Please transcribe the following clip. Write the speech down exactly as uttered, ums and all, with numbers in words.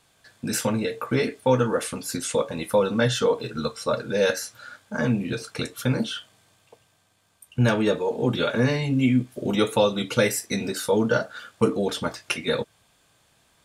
This one here, create folder references for any folder. Make sure it looks like this, and you just click finish. Now we have our audio, and any new audio files we place in this folder will automatically get